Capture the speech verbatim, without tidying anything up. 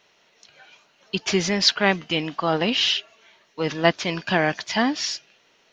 It is inscribed in Gaulish with Latin characters.